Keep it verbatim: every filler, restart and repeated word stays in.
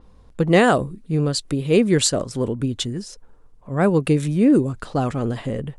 But now you must behave yourselves, little beeches, or I will give you a clout on the head."